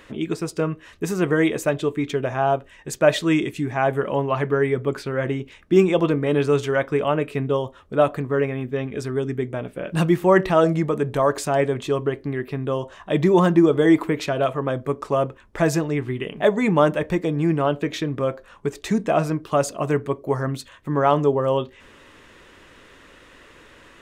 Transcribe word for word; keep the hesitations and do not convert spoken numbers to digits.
ecosystem. This is a very essential feature to have, especially if you have your own library of books already. Being able to manage those directly on a Kindle without converting anything is a really big benefit. Now, before telling you about the dark side of jailbreaking your Kindle, I do want to do a very quick shout out for my book club, Presently Reading. Every month, I pick a new nonfiction book with two thousand plus other bookworms from around the world.